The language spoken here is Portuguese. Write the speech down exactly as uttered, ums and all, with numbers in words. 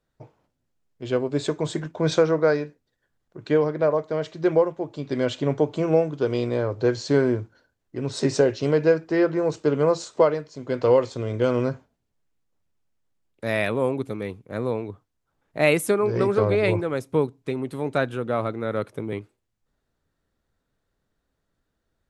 Eu já vou ver se eu consigo começar a jogar ele. Porque o Ragnarok também acho que demora um pouquinho também. Acho que ele é um pouquinho longo também, né? Deve ser. Eu não sei certinho, mas deve ter ali uns pelo menos umas quarenta, cinquenta horas, se eu não me engano, né? É, é longo também, é longo. É, esse eu não, É, não então, eu joguei vou. ainda, mas, pô, tenho muito vontade de jogar o Ragnarok também.